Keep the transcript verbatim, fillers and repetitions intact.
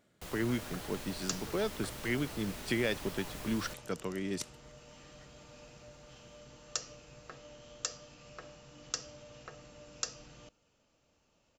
привыкнем платить из БП, то есть привыкнем терять вот эти плюшки, которые есть.